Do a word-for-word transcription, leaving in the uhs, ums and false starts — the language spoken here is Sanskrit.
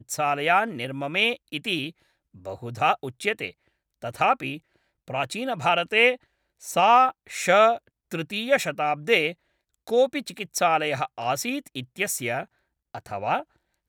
चिकित्सालयान् निर्ममे इति बहुधा उच्यते, तथापि प्राचीनभारते सा.श. तृतीयशताब्दे कोऽपि चिकित्सालयः आसीत् इत्यस्य, अथवा